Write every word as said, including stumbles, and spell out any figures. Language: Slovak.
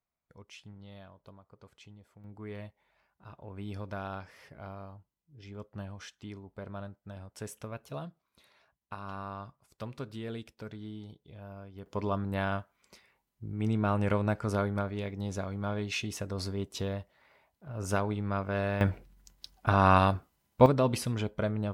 o Číne a o tom, ako to v Číne funguje a o výhodách životného štýlu permanentného cestovateľa. A v tomto dieli, ktorý je podľa mňa minimálne rovnako zaujímavý, ak nie zaujímavejší, sa dozviete zaujímavé a povedal by som, že pre mňa